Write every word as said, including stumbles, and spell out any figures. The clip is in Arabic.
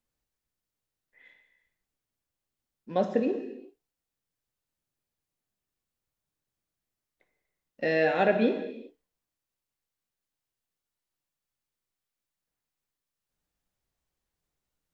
مصري. آه عربي.